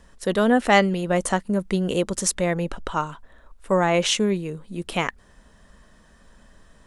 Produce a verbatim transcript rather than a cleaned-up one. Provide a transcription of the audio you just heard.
So don't offend me by talking of being able to spare me, Papa, for I assure you, you can't.